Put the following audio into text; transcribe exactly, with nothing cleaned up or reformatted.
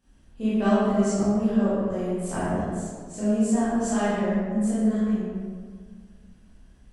He felt that his only hope lay in silence, so he sat beside her and said nothing.